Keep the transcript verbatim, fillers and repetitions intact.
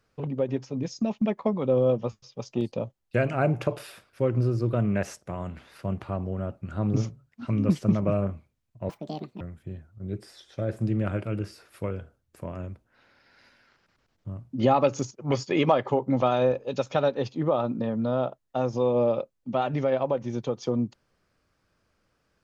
Wollen die bei dir zu nisten auf dem Balkon oder was, was geht da? Ja, in einem Topf wollten sie sogar ein Nest bauen vor ein paar Monaten. Haben sie, haben das dann aber aufgegeben irgendwie. Und jetzt scheißen die mir halt alles voll, vor allem. Ja, ja, aber das musst du eh mal gucken, weil das kann halt echt Überhand nehmen, ne? Also bei Andi war ja auch mal die Situation,